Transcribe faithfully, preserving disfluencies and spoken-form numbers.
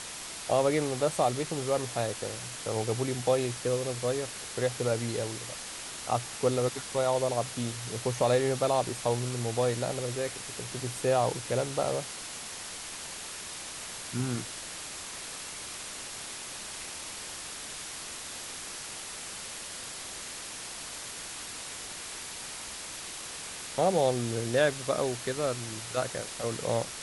اه باجي من المدرسة على البيت ومش بعمل حاجة كمان. كانوا جابوا لي موبايل كده وانا صغير، فرحت بقى بيه قوي بقى. قعدت كل ما باجي شوية اقعد العب بيه، يخشوا عليا يقولوا بلعب، يسحبوا مني الموبايل، لا انا بذاكر، كنت بشوف الساعة والكلام بقى ده. امم. اه ما هو اللعب بقى وكده ال- لا كان حاول اه